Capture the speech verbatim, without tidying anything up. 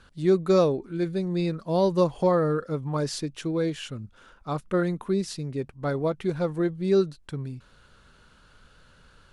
You go, leaving me in all the horror of my situation, after increasing it by what you have revealed to me.